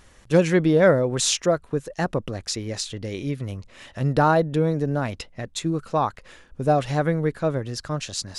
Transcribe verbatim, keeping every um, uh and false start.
Judge Ribeiro was struck with apoplexy yesterday evening and died during the night at two o'clock without having recovered his consciousness.